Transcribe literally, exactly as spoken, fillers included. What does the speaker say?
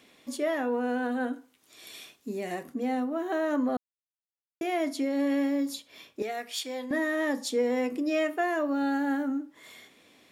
działa, jak miałam wiedzieć, jak się na Cię gniewałam.